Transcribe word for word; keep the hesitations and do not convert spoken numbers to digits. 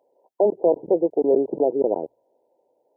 en força documents medievals.